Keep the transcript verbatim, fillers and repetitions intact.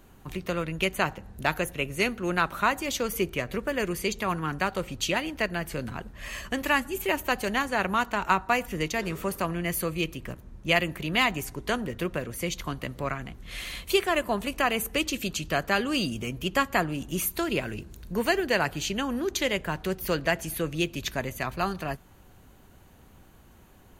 conflictelor înghețate. Dacă, spre exemplu, în Abhazia și Osetia trupele rusești au un mandat oficial internațional, în Transnistria staționează armata a paisprezecea din fosta Uniune Sovietică, iar în Crimea discutăm de trupe rusești contemporane. Fiecare conflict are specificitatea lui, identitatea lui, istoria lui. Guvernul de la Chișinău nu cere ca toți soldații sovietici care se aflau în